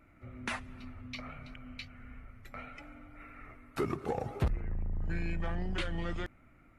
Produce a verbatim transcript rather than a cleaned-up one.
มีหนังแดงและ